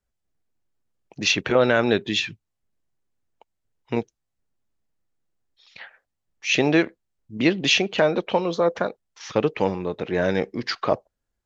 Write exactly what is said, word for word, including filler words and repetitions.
Diş ipi önemli. Diş... Hı. Şimdi bir dişin kendi tonu zaten sarı tonundadır. Yani üç kat.